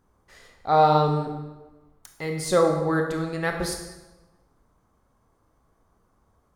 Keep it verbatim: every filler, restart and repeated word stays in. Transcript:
Um, and so we're doing an episode.